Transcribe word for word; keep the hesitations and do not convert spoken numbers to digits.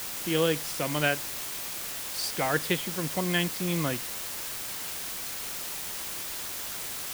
feel like some of that scar tissue from twenty nineteen, like,